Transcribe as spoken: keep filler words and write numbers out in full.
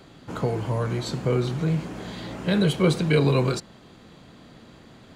cold hardy supposedly, and they're supposed to be a little bit